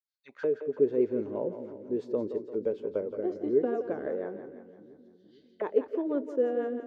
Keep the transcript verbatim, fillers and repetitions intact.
Ik geef ongeveer zeven komma vijf, dus dan zitten we best wel bij elkaar. Dat is dicht bij elkaar, ja. Ja, ik vond het, uh,